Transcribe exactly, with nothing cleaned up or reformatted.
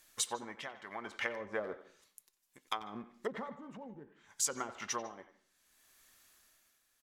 sporting the captain, one as pale as the other. Um, the captain's wounded, said Master Trelawney.